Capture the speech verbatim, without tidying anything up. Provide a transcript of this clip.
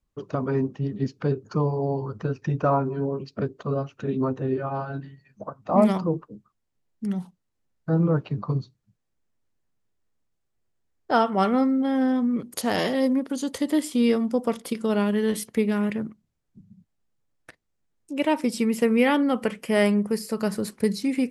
comportamenti rispetto del titanio, rispetto ad altri materiali e quant'altro? No, no. Allora che cosa? Ah, ma non... ehm, cioè, il mio progetto di tesi è un po' particolare da spiegare. I grafici mi serviranno perché in questo caso specifico